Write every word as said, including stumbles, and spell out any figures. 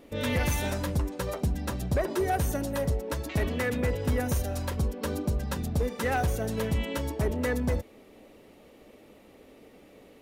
Mediasane, ene mediasa, mediasane, ene